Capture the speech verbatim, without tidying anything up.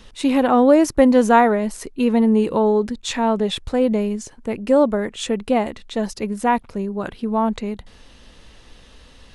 She had always been desirous, even in the old, childish playdays, that Gilbert should get just exactly what he wanted.